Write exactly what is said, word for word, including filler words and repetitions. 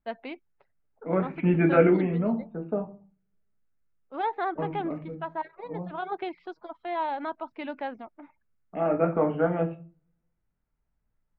tapé. Ouais, Non, c'est c'est une idée plutôt une d'Halloween, bonne non? idée. C'est ça? Ouais, c'est un peu Ouais, comme ce qui se passe à Halloween, mais c'est ouais. vraiment quelque chose qu'on fait à n'importe quelle occasion. Ah, d'accord, je vais mettre.